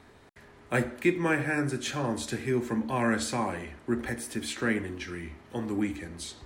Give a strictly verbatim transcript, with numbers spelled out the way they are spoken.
I give my hands a chance to heal from R S I, repetitive strain injury, on the weekends.